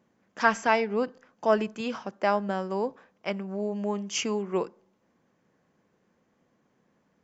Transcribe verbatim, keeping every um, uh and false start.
Kasai Road Quality Hotel Marlow and Woo Mon Chew Road